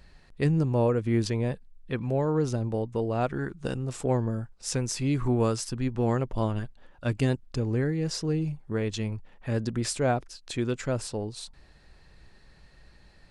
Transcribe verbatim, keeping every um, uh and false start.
In the mode of using it, it more resembled the latter than the former, since he who was to be borne upon it, again deliriously raging, had to be strapped to the trestles.